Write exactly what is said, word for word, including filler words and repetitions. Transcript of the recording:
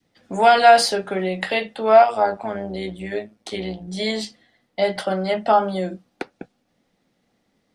Voilà ce que les Crétois racontent des dieux qu'ils disent être nés parmi eux.